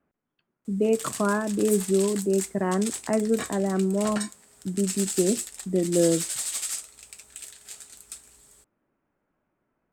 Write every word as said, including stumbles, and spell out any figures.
Décroît des os, des crânes ajoute à la morbidité de l'œuvre.